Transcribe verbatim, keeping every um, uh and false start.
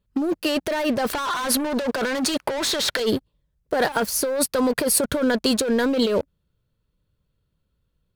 मूं केतिराई दफ़ा आज़मूदो करण जी कोशिश कई, पर अफ़सोस त मूंखे सुठो नतीजो न मिलियो।